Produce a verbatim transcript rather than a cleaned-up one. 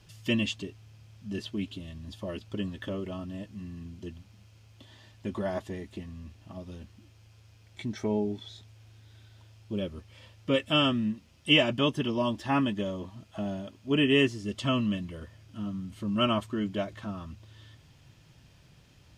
finished it this weekend as far as putting the code on it and the the graphic and all the controls, whatever. But um, yeah, I built it a long time ago. Uh, what it is is a tone mender um, from runoff groove dot com.